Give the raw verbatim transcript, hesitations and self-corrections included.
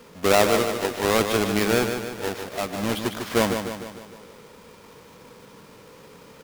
brother of Roger Miller of Agnostic Front.